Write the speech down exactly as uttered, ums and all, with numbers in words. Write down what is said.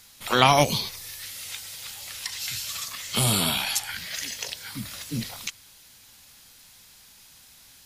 เรา